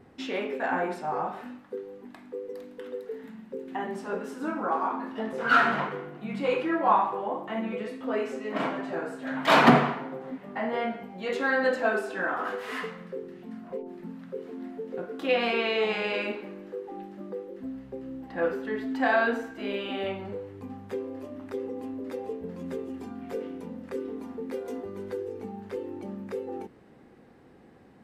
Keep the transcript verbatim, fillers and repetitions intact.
Shake the ice off. And so this is a rock, and so then you take your waffle and you just place it into the toaster. And then you turn the toaster on. Okay. Toaster's toasting.